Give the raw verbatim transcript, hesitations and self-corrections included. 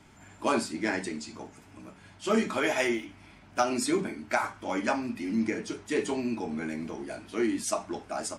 嗰陣時已經喺政治局咁啊，所以佢係鄧小平隔代欽點嘅即係中共嘅領導人，所以十六大十